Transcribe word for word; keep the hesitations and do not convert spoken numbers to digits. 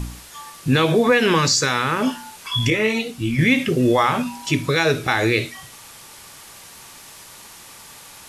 Dans le gouvernement, ça, il y a huit rois qui pral paraître.